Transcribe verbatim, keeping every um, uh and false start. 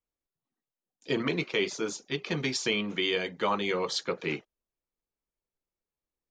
In many cases, it can be seen via gonioscopy.